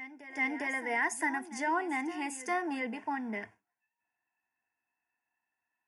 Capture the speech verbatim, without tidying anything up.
Delaware, son of John and Hester Milby Ponder.